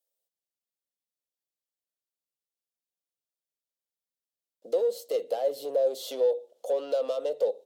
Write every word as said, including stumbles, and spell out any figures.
どうして大事な牛をこんな豆と